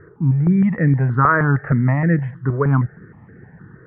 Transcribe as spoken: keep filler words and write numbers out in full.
need and desire to manage the way I'm